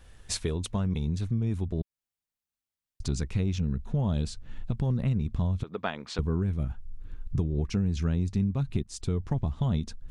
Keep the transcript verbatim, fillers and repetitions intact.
fields by means of movable as occasion requires upon any part of the banks of a river. The water is raised in buckets to a proper height